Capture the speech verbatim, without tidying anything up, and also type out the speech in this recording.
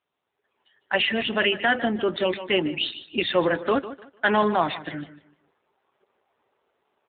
Això és veritat en tots els temps i, sobretot, en el nostre.